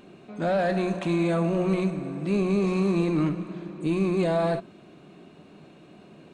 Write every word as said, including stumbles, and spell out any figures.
مالك يوم الدين إياك